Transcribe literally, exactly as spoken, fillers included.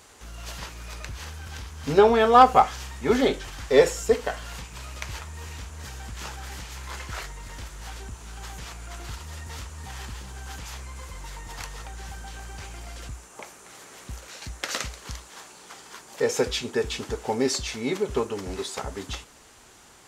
Não é lavar, viu, gente? É secar. Essa tinta é tinta comestível, todo mundo sabe disso.